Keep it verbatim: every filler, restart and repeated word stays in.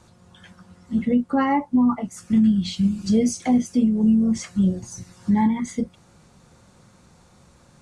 It required no explanation, just as the universe gives none as it is.